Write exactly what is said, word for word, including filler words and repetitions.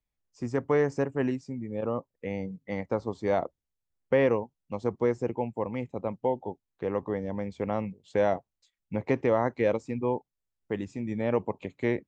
Sí se puede ser feliz sin dinero en, en esta sociedad, pero no se puede ser conformista tampoco, que es lo que venía mencionando. O sea, no es que te vas a quedar siendo feliz sin dinero, porque es que